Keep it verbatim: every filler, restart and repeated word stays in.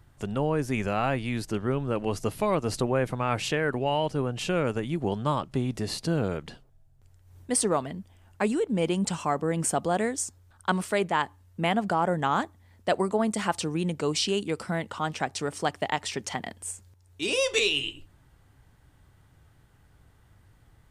The noisy eye used the room that was the farthest away from our shared wall to ensure that you will not be disturbed. Mister Roman, are you admitting to harboring subletters? I'm afraid that, man of God or not, that we're going to have to renegotiate your current contract to reflect the extra tenants. Evie!